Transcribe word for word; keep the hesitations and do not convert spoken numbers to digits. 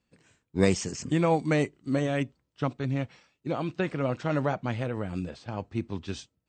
racism. You know, may may I jump in here? You know, I'm thinking about, I'm trying to wrap my head around this, how people just